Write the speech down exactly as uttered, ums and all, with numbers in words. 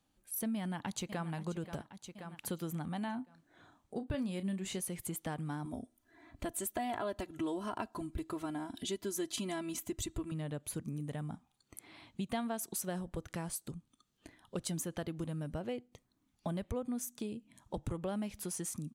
Jsem Jana a čekám na Godota. Co to znamená? Úplně jednoduše se chci stát mámou. Ta cesta je ale tak dlouhá a komplikovaná, že to začíná místy připomínat absurdní drama. Vítám vás u svého podcastu. O čem se tady budeme bavit? O neplodnosti, o problémech, co se s ní